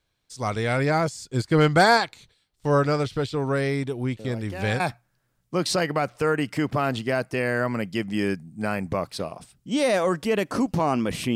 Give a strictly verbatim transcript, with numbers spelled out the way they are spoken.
Sladiadias is coming back for another special raid weekend like, event. Ah, looks like about thirty coupons you got there. I'm going to give you nine bucks off. Yeah, or get a coupon machine.